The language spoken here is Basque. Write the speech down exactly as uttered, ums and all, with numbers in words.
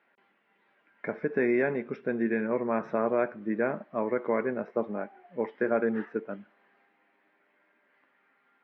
Kafetegian ikusten diren horma zaharrak dira aurrekoaren aztarnak, Ortegaren hitzetan.